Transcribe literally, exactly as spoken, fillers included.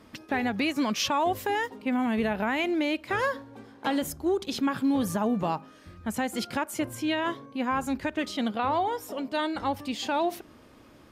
Kleiner Besen und Schaufel. Gehen wir mal wieder rein. Milka. Alles gut, ich mache nur sauber. Das heißt, ich kratze jetzt hier die Hasenköttelchen raus und dann auf die Schaufel.